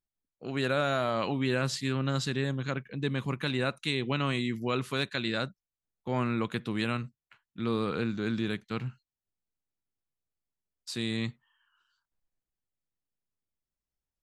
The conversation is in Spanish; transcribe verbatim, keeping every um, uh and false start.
hubiera, hubiera sido una serie de mejor, de mejor calidad que, bueno, igual fue de calidad con lo que tuvieron lo, el, el director. Sí,